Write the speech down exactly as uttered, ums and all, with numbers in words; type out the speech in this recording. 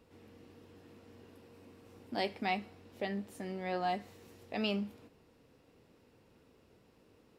like my friends in real life. I mean,